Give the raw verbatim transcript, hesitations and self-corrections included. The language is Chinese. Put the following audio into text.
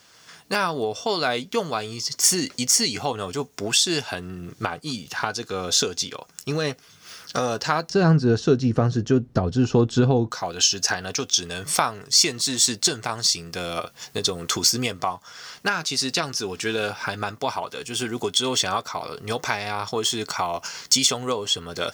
那我后来用完一次一次以后呢，我就不是很满意它这个设计哦，因为呃，它这样子的设计方式就导致说之后烤的食材呢，就只能放限制是正方形的那种吐司面包。那其实这样子我觉得还蛮不好的，就是如果之后想要烤牛排啊，或者是烤鸡胸肉什么的，